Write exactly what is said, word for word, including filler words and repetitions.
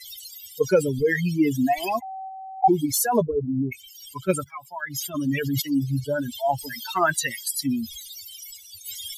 because of where he is now, who we celebrate him with, because of how far he's come and everything he's done, and offering context to